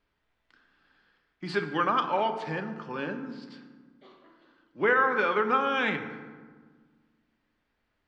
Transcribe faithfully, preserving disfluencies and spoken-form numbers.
He said, were not all ten cleansed? Where are the other nine?